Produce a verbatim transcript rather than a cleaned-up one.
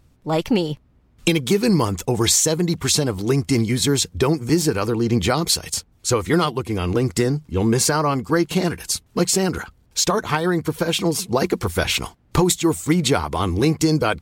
like me. In a given month, over seventy percent of LinkedIn users don't visit other leading job sites. So if you're not looking on LinkedIn, you'll miss out on great candidates like Sandra. Start hiring professionals like a professional. Post your free job on linkedin dot